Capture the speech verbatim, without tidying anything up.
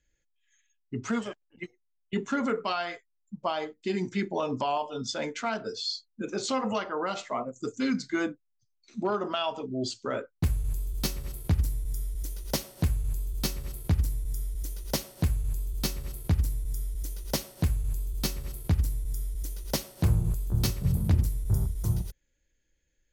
You prove it. You, you prove it by by getting people involved and saying, "Try this." It's sort of like a restaurant. If the food's good, word of mouth it will spread.